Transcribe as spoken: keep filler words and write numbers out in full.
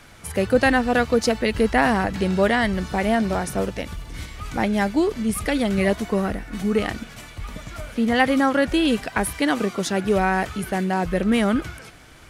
Bizkaiko eta Nafarroako txapelketa denboran parean doaz aurten. Baina gu Bizkaian geratuko gara, gurean. Finalaren aurretik azken aurreko saioa izan da Bermeon,